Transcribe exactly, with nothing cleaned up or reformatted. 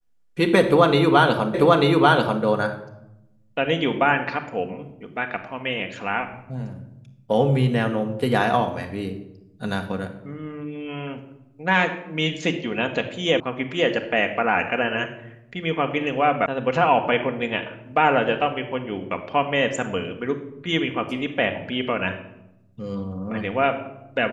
พี่เป็ดทุกวันนี้อยู่บ้านหรือคอนทุกวันนี้อยู่บ้านหรือคอนโดนะตอนนี้อยู่บ้านครับผมอยู่บ้านกับพ่อแม่ครับอืมโอ้มีแนวโน้มจะย้ายออกไหมพี่อนาคตอะอืมน่ามีสิทธิ์อยู่นะแต่พี่อะความคิดพี่อาจจะแปลกประหลาดก็ได้นะพี่มีความคิดหนึ่งว่าแบบถ้าสมมติถ้าออกไปคนหนึ่งอ่ะบ้านเราจะต้องมีคนอยู่กับพ่อแม่เสมอไม่รู้พี่มีความคิดที่แปลกของพี่เปล่านะอืหมายถึงมว่าแบบ